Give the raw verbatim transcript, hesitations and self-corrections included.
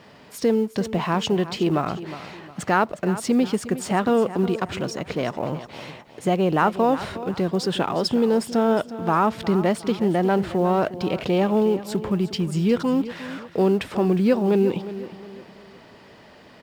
Trotzdem das beherrschende Thema. Es gab ein ziemliches Gezerre um die Abschlusserklärung. Sergei Lawrow, der russische Außenminister, warf den westlichen Ländern vor, die Erklärung zu politisieren und Formulierungen